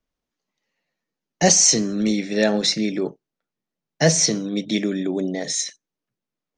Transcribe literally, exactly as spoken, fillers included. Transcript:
Ass-n mi yebda uslilu, ass-n mi d-ilul Lwennas.